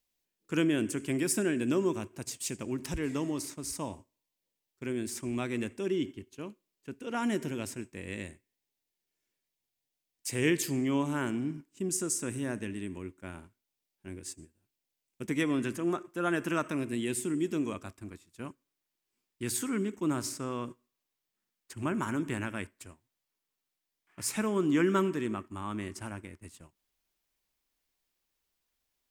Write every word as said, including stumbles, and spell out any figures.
그러면 저 경계선을 넘어갔다 칩시다. 울타리를 넘어서서 그러면 성막에 이제 뜰이 있겠죠. 저 뜰 안에 들어갔을 때 제일 중요한 힘써서 해야 될 일이 뭘까 하는 것입니다. 어떻게 보면 저 뜰 안에 들어갔다는 것은 예수를 믿은 것과 같은 것이죠. 예수를 믿고 나서 정말 많은 변화가 있죠. 새로운 열망들이 막 마음에 자라게 되죠.